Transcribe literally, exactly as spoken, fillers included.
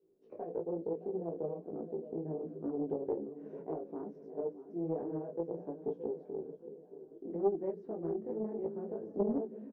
Also unsere Kinder dort und die Kinder und Frauen dort erfasst, dass, die, äh, dass es abgestürzt wurde. Wir haben selbst Verwandte, mein ihr Vater ist nur